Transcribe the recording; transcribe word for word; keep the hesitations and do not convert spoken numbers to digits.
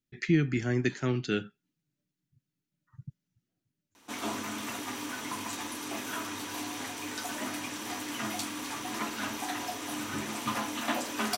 I appear behind the counter.